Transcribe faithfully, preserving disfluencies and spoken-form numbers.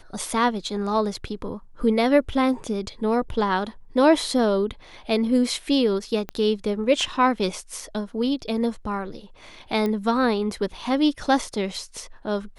a savage and lawless people, who never planted nor plowed nor sowed, and whose fields yet gave them rich harvests of wheat and of barley, and vines with heavy clusters of